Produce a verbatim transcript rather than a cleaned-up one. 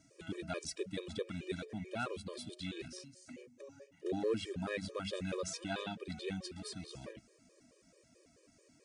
Habilidades que temos de aprender a contar os nossos dias. Hoje mais uma janela se abre diante dos seus olhos.